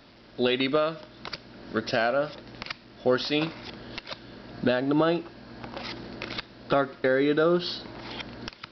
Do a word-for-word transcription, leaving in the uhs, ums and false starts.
Ladybug, Rattata, Horsey, Magnemite, Dark Gyarados,